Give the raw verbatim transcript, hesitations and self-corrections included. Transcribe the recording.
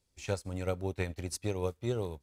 Сейчас мы не работаем тридцать первого первого,